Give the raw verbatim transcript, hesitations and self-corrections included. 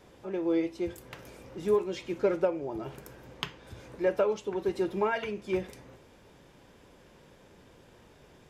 эти зернышки кардамона. Для того, чтобы вот эти вот маленькие